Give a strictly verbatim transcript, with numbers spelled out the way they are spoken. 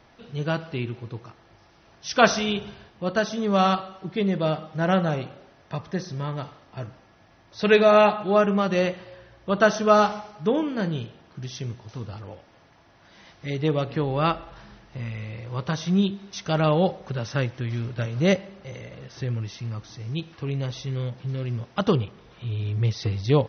願っていることか。しかし私には受けねばならないバプテスマがある。それが終わるまで私はどんなに苦しむことだろう。えー、では今日は、えー、私に力をくださいという題で、えー、末森神学生に鳥なしの祈りの後にメッセージを